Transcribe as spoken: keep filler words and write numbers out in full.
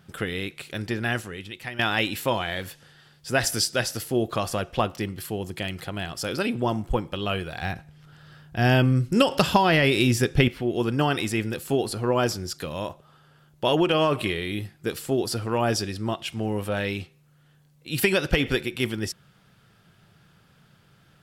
Critic and did an average, and it came out eighty-five. So that's the that's the forecast I'd plugged in before the game came out. So it was only one point below that. Um, not the high eighties that people, or the nineties even, that Forza Horizon's got. But I would argue that Forza Horizon is much more of a... You think about the people that get given this